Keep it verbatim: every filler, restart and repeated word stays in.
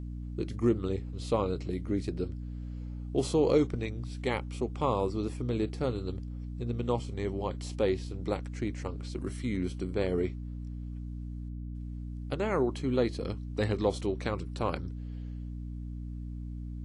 that grimly and silently greeted them, or saw openings, gaps, or paths with a familiar turn in them, in the monotony of white space and black tree trunks that refused to vary. An hour or two later, they had lost all count of time,